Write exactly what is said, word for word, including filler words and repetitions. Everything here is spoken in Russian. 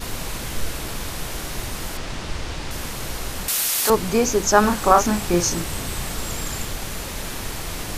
топ десять самых классных песен.